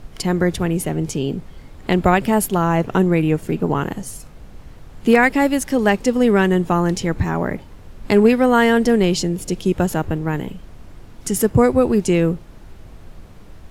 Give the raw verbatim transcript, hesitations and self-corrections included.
September twenty seventeen, and broadcast live on Radio Free Gowanus. The archive is collectively run and volunteer-powered, and we rely on donations to keep us up and running. To support what we do,